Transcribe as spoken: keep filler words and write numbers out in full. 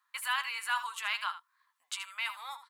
ریزہ ہو جائے گا. جم میں ہوں